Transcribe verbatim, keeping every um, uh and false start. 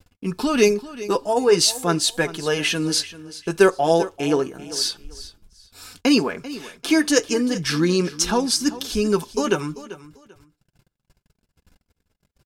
including the always fun speculations that they're all aliens. Anyway, Kirta in the dream tells the king of Udum